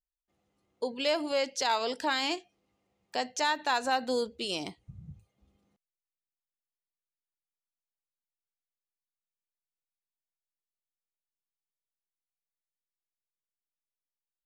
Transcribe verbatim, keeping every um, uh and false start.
उबले हुए चावल खाएं, कच्चा ताज़ा दूध पिएं।